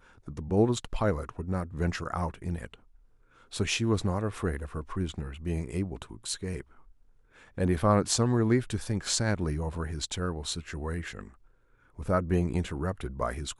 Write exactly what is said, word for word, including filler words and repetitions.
that the boldest pilot would not venture out in it, so she was not afraid of her prisoners being able to escape, and he found it some relief to think sadly over his terrible situation, without being interrupted by his